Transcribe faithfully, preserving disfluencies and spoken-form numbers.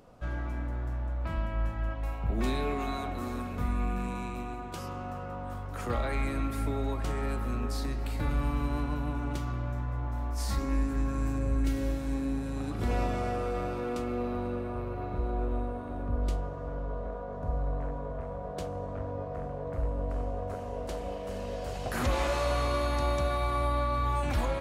We're on our knees, crying for heaven to come to